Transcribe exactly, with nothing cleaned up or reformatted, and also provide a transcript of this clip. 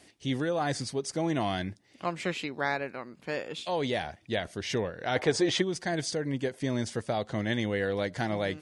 He realizes what's going on. I'm sure she ratted on Fish. Oh, yeah. Yeah, for sure. Because uh, she was kind of starting to get feelings for Falcone anyway, or like kind of mm-hmm. like